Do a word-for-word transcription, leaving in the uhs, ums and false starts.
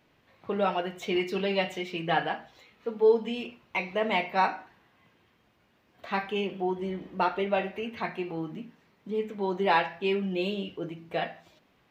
হলো আমাদের ছেড়ে চলে গেছে সেই দাদা। তো বৌদি একদম একা থাকে, বৌদির বাপের বাড়িতেই থাকে বৌদি, যেহেতু বৌদির আর কেউ নেই ওদিককার।